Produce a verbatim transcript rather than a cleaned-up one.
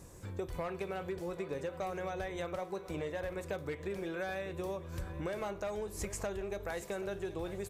जो front camera भी बहुत ही गजब का होने वाला है। यहाँ पर आपको तीन हज़ार एम एच का बैटरी मिल रहा है, जो मैं मानता हूँ सिक्स थाउजेंड के प्राइस के अंदर जो दो जी बी